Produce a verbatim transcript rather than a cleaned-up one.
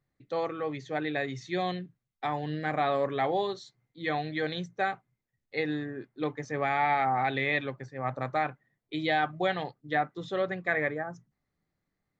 editor lo visual y la edición, a un narrador la voz y a un guionista el, lo que se va a leer, lo que se va a tratar. Y ya, bueno, ya tú solo te encargarías